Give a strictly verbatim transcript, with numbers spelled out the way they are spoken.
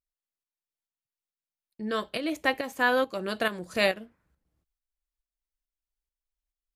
No, él está casado con otra mujer.